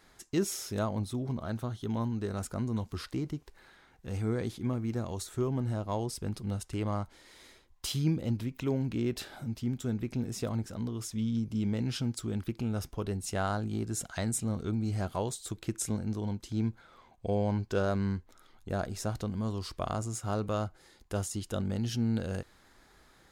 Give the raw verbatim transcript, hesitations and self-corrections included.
ist, ja, und suchen einfach jemanden, der das Ganze noch bestätigt. Äh, höre ich immer wieder aus Firmen heraus, wenn es um das Thema Teamentwicklung geht. Ein Team zu entwickeln ist ja auch nichts anderes wie die Menschen zu entwickeln, das Potenzial jedes Einzelnen irgendwie herauszukitzeln in so einem Team. Und ähm, ja, ich sage dann immer so spaßeshalber, dass sich dann Menschen äh,